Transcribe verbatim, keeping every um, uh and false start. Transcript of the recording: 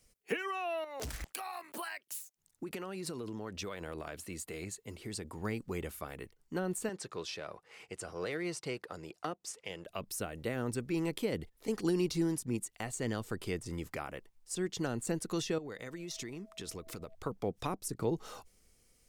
Hero Complex! We can all use a little more joy in our lives these days, and here's a great way to find it. Nonsensical Show. It's a hilarious take on the ups and upside downs of being a kid. Think Looney Tunes meets S N L for kids and you've got it. Search Nonsensical Show wherever you stream. Just look for the purple popsicle